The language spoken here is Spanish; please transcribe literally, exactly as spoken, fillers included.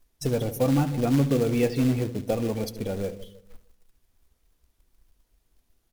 de reforma quedando todavía sin ejecutar los respiraderos.